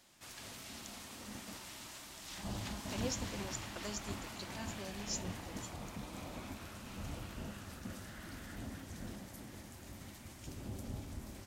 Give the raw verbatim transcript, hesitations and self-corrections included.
Конечно, конечно, подожди, ты прекрасная личность.